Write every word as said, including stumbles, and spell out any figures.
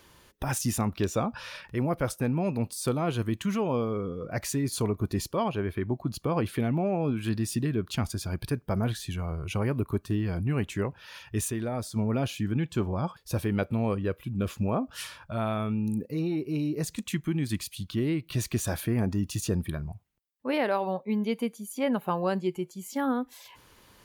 pas si simple que ça. Et moi, personnellement, dans cela, j'avais toujours euh, axé sur le côté sport. J'avais fait beaucoup de sport et finalement, j'ai décidé de, tiens, ça serait peut-être pas mal si je, je regarde le côté euh, nourriture. Et c'est là, à ce moment-là, je suis venu te voir. Ça fait maintenant, euh, il y a plus de neuf mois. Euh, et, et est-ce que tu peux nous expliquer qu'est-ce que ça fait un diététicienne finalement? Oui, alors bon, une diététicienne, enfin, ou un diététicien, hein,